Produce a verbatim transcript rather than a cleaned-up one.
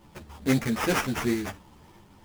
inconsistencies